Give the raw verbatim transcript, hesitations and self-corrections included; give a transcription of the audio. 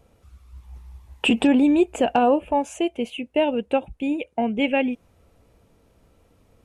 Tu te limites à offenser tes superbes torpilles en dévalisant